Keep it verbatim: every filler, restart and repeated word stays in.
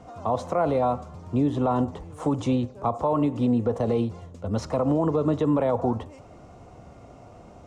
አውስትራሊያ፣ ኒውዚላንድ፣ ፉጂ፣ ፓፑዋ ኒው ጊኒ በተለይ በመስከረም ወር በመጀመሪያው እሁድ